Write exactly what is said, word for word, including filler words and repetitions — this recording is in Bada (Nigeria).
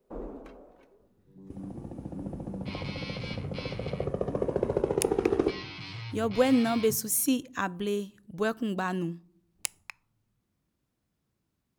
Yo bue no besusi able bue kungbanu.